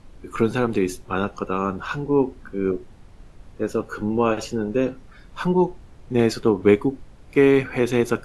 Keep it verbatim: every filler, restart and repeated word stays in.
그런 사람들이 많았거든. 한국 그에서 근무하시는데 한국 내에서도 외국계 회사에서